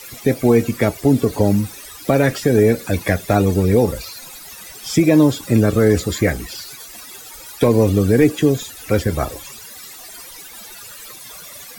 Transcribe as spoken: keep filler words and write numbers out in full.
artepoética punto com para acceder al catálogo de obras. Síganos en las redes sociales. Todos los derechos reservados.